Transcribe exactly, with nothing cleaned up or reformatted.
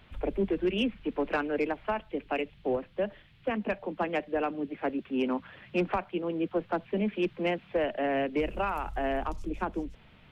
soprattutto i turisti, potranno rilassarsi e fare sport, sempre accompagnati dalla musica di Pino. Infatti in ogni postazione fitness eh, verrà eh, applicato un